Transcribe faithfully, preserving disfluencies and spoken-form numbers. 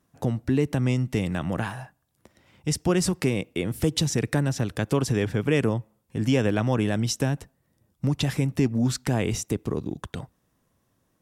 completamente enamorada. Es por eso que en fechas cercanas al catorce de febrero, el Día del Amor y la Amistad, mucha gente busca este producto.